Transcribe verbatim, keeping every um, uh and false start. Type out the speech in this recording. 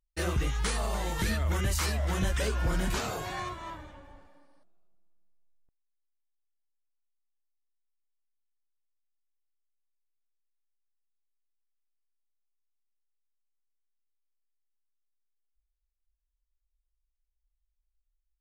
Building. Heat wanna see, wanna they wanna go.